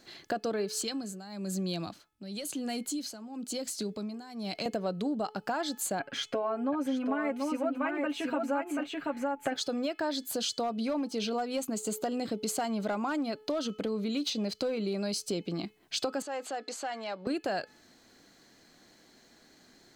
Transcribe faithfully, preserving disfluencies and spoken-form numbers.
которые все мы знаем из мемов. Но если найти в самом тексте упоминание этого дуба, окажется, что оно занимает что оно всего два небольших абзаца. абзаца. Так что мне кажется, что объем и тяжеловесность остальных описаний в романе тоже преувеличены в той или иной степени. Что касается описания быта,